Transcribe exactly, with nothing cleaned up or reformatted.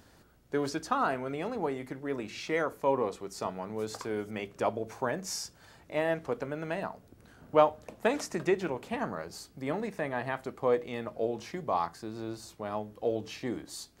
There was a time when the only way you could really share photos with someone was to make double prints and put them in the mail. Well, thanks to digital cameras, the only thing I have to put in old shoe boxes is, well, old shoes.